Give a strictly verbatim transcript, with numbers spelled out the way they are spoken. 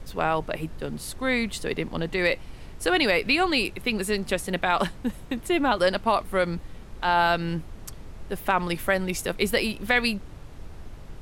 as well, but he'd done Scrooge, so he didn't want to do it. So anyway, the only thing that's interesting about Tim Allen, apart from um, the family-friendly stuff, is that he very